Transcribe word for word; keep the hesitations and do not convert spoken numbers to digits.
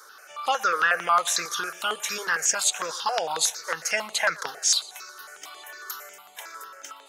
Other landmarks include thirteen ancestral halls and ten temples.